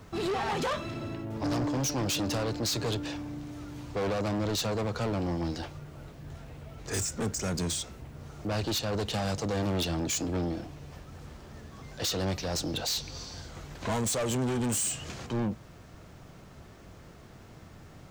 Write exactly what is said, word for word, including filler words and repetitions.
Ya! Adam konuşmamış, intihar etmesi garip. Böyle adamlara içeride bakarlar normalde. Tehdit mi ettiler diyorsun? Belki içerideki hayata dayanamayacağını düşündü, bilmiyorum. Eşelemek lazım biraz. Mahmut savcımı duydunuz. Bu